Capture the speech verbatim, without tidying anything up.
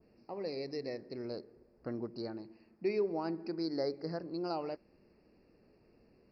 അവൾ ഏത് തരത്തിലുള്ള പെൺകുട്ടിയാണ്? Do you want to be like her? നിങ്ങൾ അവളെ